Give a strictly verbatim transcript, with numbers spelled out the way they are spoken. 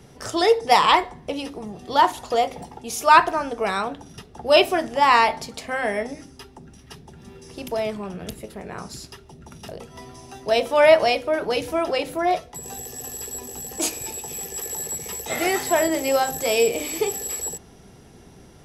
click that. If you left click, you slap it on the ground. Wait for that to turn. Keep waiting. Hold on, let me fix my mouse. Okay. Wait for it, wait for it, wait for it, wait for it. I think it's part of the new update.